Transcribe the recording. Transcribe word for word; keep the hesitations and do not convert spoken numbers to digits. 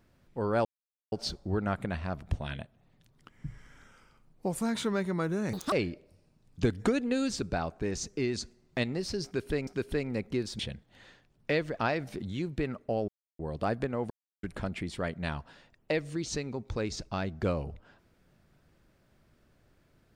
or else we're not going to have a planet. Well, thanks for making my day. Hey, the good news about this is, and this is the thing, the thing that gives me, every, I've, you've been all over the world. I've been over one hundred countries right now. Every single place I go,